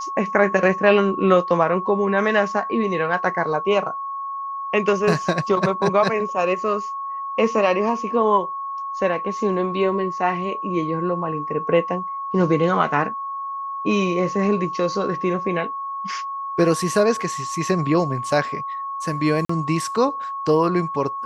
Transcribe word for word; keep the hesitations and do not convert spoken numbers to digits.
extraterrestres lo, lo tomaron como una amenaza y vinieron a atacar la Tierra. Entonces yo me pongo a pensar esos escenarios así como, ¿será que si uno envía un mensaje y ellos lo malinterpretan y nos vienen a matar? Y ese es el dichoso destino final. Pero sí sabes que sí, sí se envió un mensaje. Se envió en un disco todo lo importante,